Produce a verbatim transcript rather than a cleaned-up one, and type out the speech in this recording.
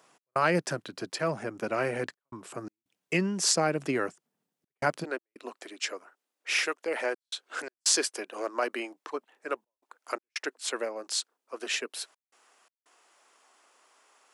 When I attempted to tell him that I had come from the inside of the earth, the captain and mate looked at each other, shook their heads, and insisted on my being put in a bunk under strict surveillance of the ship's